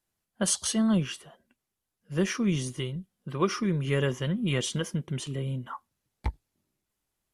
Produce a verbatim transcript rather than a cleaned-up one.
Asteqsi agejdan: D acu yezdin, d wacu yemgaraden gar snat n tmeslayin-a?